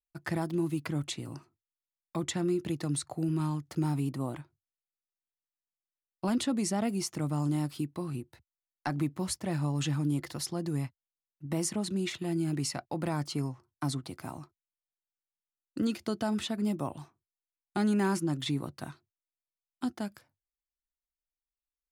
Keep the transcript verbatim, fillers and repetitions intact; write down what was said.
Kradmo vykročil. Očami pritom skúmal tmavý dvor. Len čo by zaregistroval nejaký pohyb, ak by postrehol, že ho niekto sleduje, bez rozmýšľania by sa obrátil a zutekal. Nikto tam však nebol. Ani náznak života. A tak